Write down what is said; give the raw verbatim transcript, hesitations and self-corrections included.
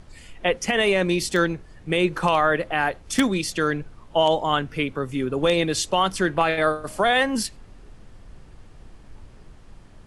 at ten a.m. Eastern, main card at two Eastern, all on pay-per-view. The weigh-in is sponsored by our friends